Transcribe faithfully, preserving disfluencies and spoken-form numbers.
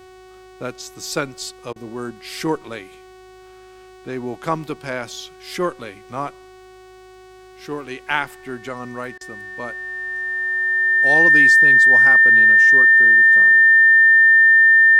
That's the sense of the word shortly. They will come to pass shortly, not shortly after John writes them, but all of these things will happen in a short period of time.